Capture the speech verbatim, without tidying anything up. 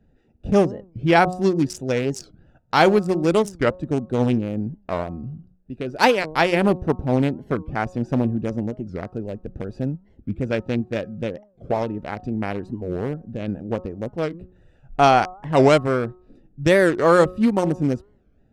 Kills it. He absolutely slays. I was a little skeptical going in, um, because I I am a proponent for casting someone who doesn't look exactly like the person, because I think that the quality of acting matters more than what they look like. Uh, however, there are a few moments in this